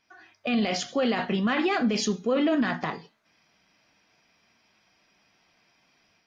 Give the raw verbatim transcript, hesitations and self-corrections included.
en la escuela primaria de su pueblo natal.